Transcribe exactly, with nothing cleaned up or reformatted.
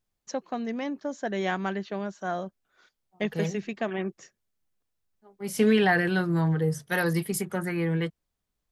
Esos condimentos se le llama lechón asado, Ok, específicamente. son muy similares los nombres, pero es difícil conseguir un lechón.